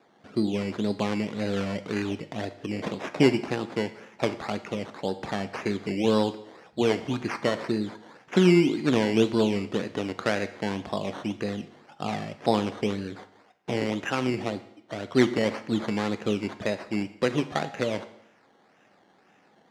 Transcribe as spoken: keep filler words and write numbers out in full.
who was an Obama-era aide at the National Security Council, has a podcast called Pod Save the World, where he discusses, through, you know, liberal and de- democratic foreign policy bent, uh, foreign affairs. And Tommy had a great guest, Lisa Monaco, this past week, but his podcast